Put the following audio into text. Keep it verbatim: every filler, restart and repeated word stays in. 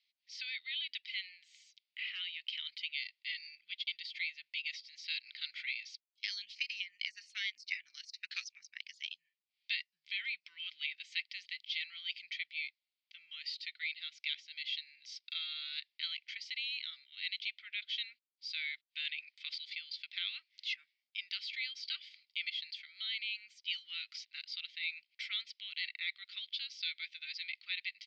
So it really depends how you're counting it and which industries are biggest in certain countries. Ellen Fidian is a science journalist for Cosmos magazine. But very broadly, the sectors that generally contribute the most to greenhouse gas emissions are electricity um, or energy production, so burning fossil fuels for power. Sure. Industrial stuff, emissions from mining, steelworks, that sort of thing. Transport and agriculture, so both of those emit quite a bit into